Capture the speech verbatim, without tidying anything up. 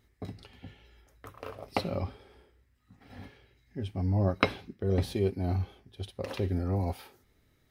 So here's my mark. Barely see it now. Just about taking it off.